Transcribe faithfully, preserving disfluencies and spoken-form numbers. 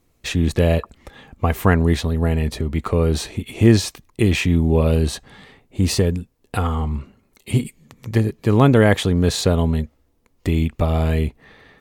issues that my friend recently ran into, because he, his issue was, he said um, he the, the lender actually missed settlement date by